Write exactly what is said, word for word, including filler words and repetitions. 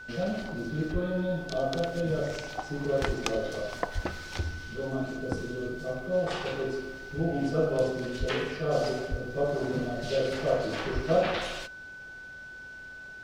Uklipujeme a teraz situáciu zváža. Domáčika si zrobiť takto, keď môžem zadvalstiť šádu, papúru na šádu, šádu,